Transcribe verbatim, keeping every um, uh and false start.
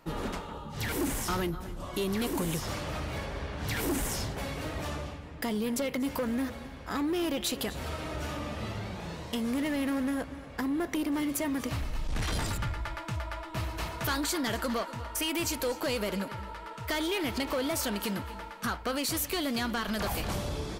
അവൻ എന്നെ കൊല്ലും. കല്യാൺ ചേട്ടനെ കൊന്ന് അമ്മയെ രക്ഷിക്കാം. എങ്ങനെ വേണമെന്ന് അമ്മ തീരുമാനിച്ചാ മതി. ഫംഗ്ഷൻ നടക്കുമ്പോ സീതേച്ചി തോക്കുമായി വരുന്നു, കല്യാണേട്ടനെ കൊല്ലാൻ ശ്രമിക്കുന്നു. അപ്പൊ വിശ്വസിക്കുമല്ലോ ഞാൻ പറഞ്ഞതൊക്കെ.